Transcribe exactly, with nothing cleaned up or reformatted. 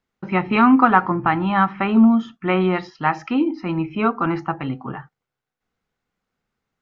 Su asociación con la compañía Famous Players-Lasky se inició con esta película.